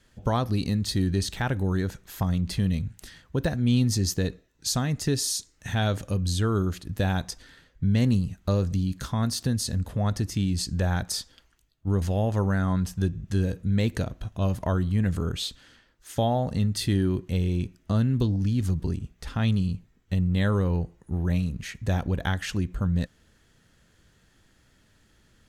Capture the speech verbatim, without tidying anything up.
broadly into this category of fine-tuning. What that means is that scientists have observed that many of the constants and quantities that revolve around the, the makeup of our universe fall into a unbelievably tiny and narrow range that would actually permit